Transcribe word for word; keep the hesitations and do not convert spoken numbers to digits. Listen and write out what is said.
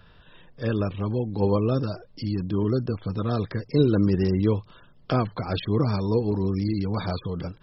ee la rabo gobolada iyo dawladda federaalka in la mideeyo qaabka cashuuraha loo ururiyo iyo waxaas oo dhan